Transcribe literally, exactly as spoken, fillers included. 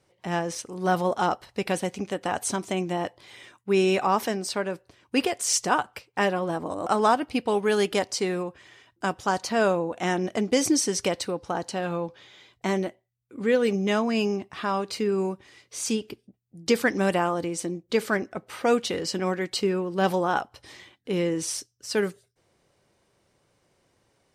as level up, because I think that that's something that we often sort of, we get stuck at a level. A lot of people really get to a plateau, and, and businesses get to a plateau, and really knowing how to seek different modalities and different approaches in order to level up is sort of